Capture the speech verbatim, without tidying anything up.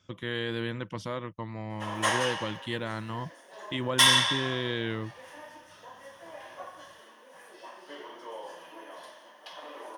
lo que deberían de pasar como la vida de cualquiera, ¿no? Igualmente,